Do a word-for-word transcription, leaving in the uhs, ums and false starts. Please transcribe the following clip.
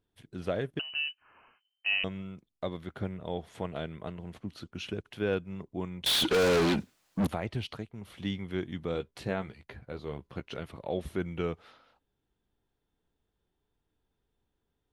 Seil. Ähm, aber wir können auch von einem anderen Flugzeug geschleppt werden und äh, weite Strecken fliegen wir über Thermik, also praktisch einfach Aufwinde.